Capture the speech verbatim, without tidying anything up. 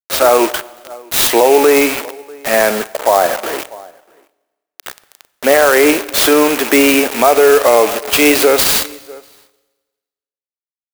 out slowly and quietly. Mary, soon to be mother of Jesus,